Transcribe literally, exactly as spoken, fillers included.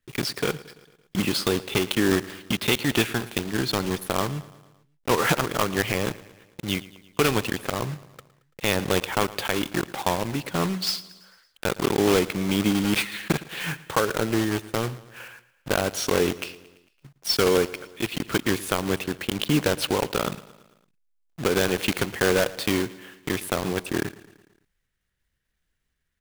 like is cooked. You just like take your you take your different fingers on your thumb or on your hand, and you put them with your thumb, and like how tight your palm becomes, that little like meaty part under your thumb, that's like, so like if you put your thumb with your pinky, that's well done. But then if you compare that to your thumb with your